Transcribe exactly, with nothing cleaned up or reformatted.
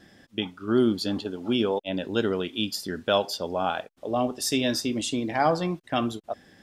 big grooves into the wheel, and it literally eats your belts alive. Along with the C N C machined housing comes a